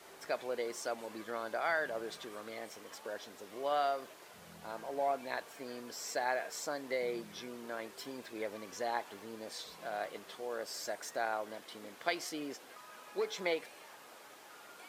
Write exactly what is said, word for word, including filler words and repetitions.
This couple of days, some will be drawn to art, others to romance and expressions of love. Um, along that theme, Saturday, Sunday, June nineteenth, we have an exact Venus uh, in Taurus, sextile Neptune in Pisces, which makes